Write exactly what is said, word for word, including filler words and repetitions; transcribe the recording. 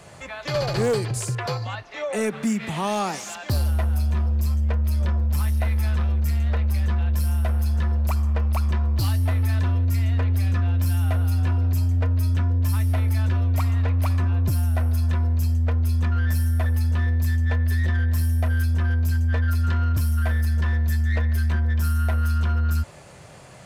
It's Abhi Bhai.